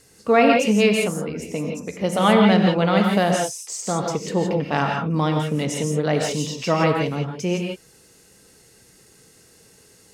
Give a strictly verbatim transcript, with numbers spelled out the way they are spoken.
It's great to hear some of these things, because I remember when I first started talking about mindfulness in relation to driving, I did